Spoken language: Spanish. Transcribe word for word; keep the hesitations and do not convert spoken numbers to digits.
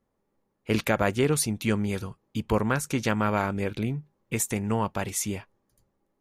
El caballero sintió miedo, y por más que llamaba a Merlín, éste no aparecía.